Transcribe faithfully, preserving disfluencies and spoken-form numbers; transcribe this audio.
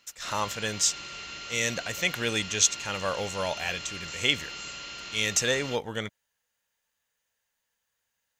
confidence, and I think really just kind of our overall attitude and behavior. And today what we're going to